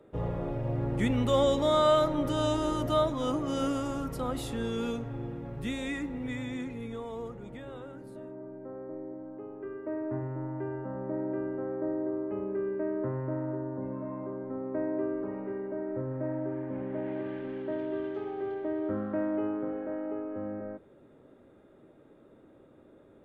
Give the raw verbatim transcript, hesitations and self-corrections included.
Gün dolandı dağı taşı, dinmiyor gözü.